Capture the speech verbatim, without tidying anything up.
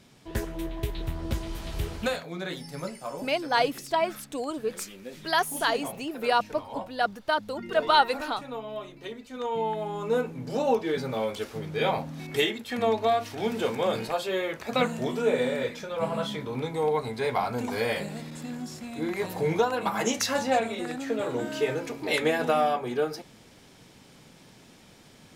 네, 오늘의 이템은 바로 मैं lifestyle store ਵਿੱਚ plus size ਦੀ ਵਿਆਪਕ ਉਪਲਬਧਤਾ ਤੋਂ ਪ੍ਰਭਾਵਿਤ ਹਾਂ. 이 베이비 튜너는 무어 오디오에서 나온 제품인데요. 베이비 튜너가 좋은 점은 사실 페달 보드에 튜너를 하나씩 놓는 경우가 굉장히 많은데 그게 공간을 많이 차지하게 이제 튜너를 놓기에는 조금 애매하다 뭐 이런 생각.